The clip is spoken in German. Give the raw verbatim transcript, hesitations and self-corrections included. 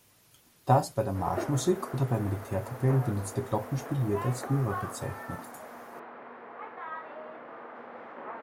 Das bei der Marschmusik oder bei Militärkapellen benutzte Glockenspiel wird als Lyra bezeichnet.